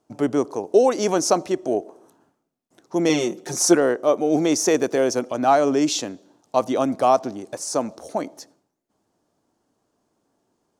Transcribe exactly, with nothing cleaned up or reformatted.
biblical, or even some people who may consider, uh, who may say that there is an annihilation of the ungodly at some point.